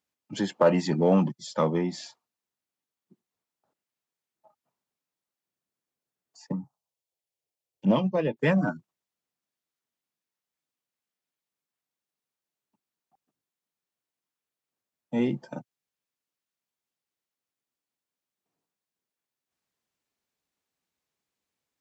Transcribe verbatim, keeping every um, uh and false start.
Não sei se Paris e Londres, talvez. Sim. Não vale a pena? Eita.